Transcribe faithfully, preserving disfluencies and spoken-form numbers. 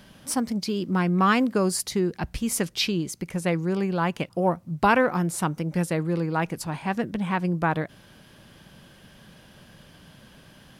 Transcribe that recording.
something to eat, my mind goes to a piece of cheese because I really like it, or butter on something because I really like it. So I haven't been having butter.